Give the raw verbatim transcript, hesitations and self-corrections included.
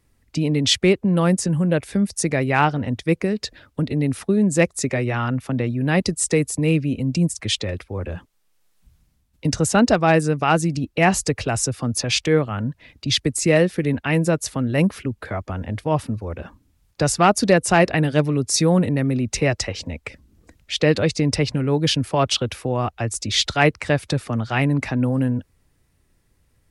die in den späten neunzehnhundertfünfziger Jahren entwickelt und in den frühen sechziger Jahren von der United States Navy in Dienst gestellt wurde. Interessanterweise war sie die erste Klasse von Zerstörern, die speziell für den Einsatz von Lenkflugkörpern entworfen wurde. Das war zu der Zeit eine Revolution in der Militärtechnik. Stellt euch den technologischen Fortschritt vor, als die Streitkräfte von reinen Kanonen